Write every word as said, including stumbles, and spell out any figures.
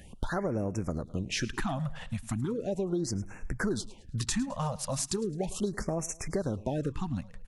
Parallel development should come, if for no other reason, because the two arts are still roughly classed together by the public.